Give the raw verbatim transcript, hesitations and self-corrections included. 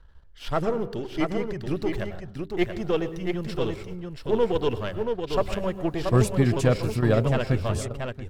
সাধারণত এটি একটি দ্রুত খেলা। একটি দলে তিনজন সদস্য, কোনো বদল হয়, সবসময় কোর্টে খেলাটি হয়।